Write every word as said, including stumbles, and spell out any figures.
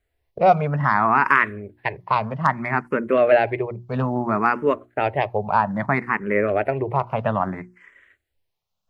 ก็มีปัญหาว่าอ่านอ่านอ่านไม่ทันไหมครับส่วนตัวเวลาไปดูไปดูแบบว่าพวกซาวด์แทร็กผมอ่านไม่ค่อยทันเลยแบบว่าต้องดูภาคไทยตลอดเลย